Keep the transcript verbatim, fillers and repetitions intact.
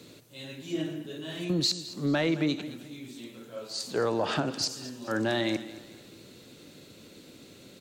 And again, the names may be confusing because there are a lot of similar names.